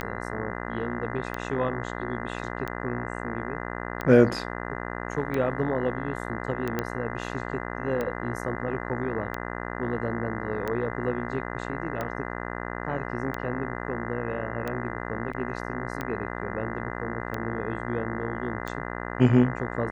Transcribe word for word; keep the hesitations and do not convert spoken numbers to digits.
Sana yanında beş kişi varmış gibi bir şirket kurmuşsun gibi. Evet. Çok yardım alabiliyorsun. Tabii mesela bir şirkette de insanları kovuyorlar. Bu nedenden dolayı. O yapılabilecek bir şey değil. Artık herkesin kendi bu konuda veya herhangi bir konuda geliştirmesi gerekiyor. Ben de bu konuda kendime özgüvenli olduğum için hı hı. çok fazla